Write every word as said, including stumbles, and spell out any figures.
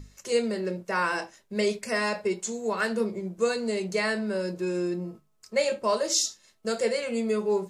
كامل متاع ميك اب et tout, وعندهم une bonne gamme de nail polish. Donc هذا النيميرو